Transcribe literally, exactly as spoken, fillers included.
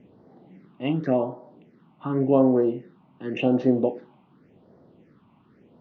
Anchor, Han Guangwei, and Chan Chin Bock.